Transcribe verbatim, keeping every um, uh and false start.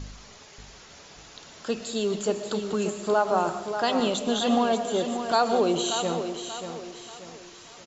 Какие у тебя тупые слова. Конечно же, мой отец. Кого еще?